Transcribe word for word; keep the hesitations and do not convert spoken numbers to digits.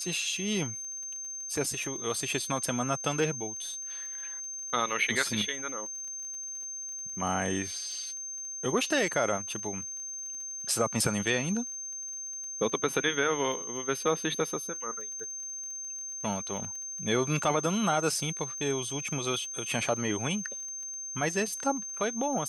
Assisti. Você assistiu? Eu assisti esse final de semana Thunderbolts. Ah, não No cheguei a cin- assistir ainda não. Mas. Eu gostei, cara. Tipo, você tá pensando em ver ainda? Eu tô pensando em ver, eu vou, eu vou ver se eu assisto essa semana ainda. Pronto. Eu não tava dando nada assim, porque os últimos eu, eu tinha achado meio ruim. Mas esse tá, foi bom,